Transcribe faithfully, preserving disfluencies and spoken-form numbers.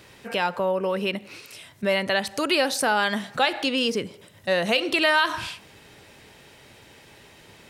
korkeakouluihin. Meidän täällä studiossa on kaikki viisi ö, henkilöä.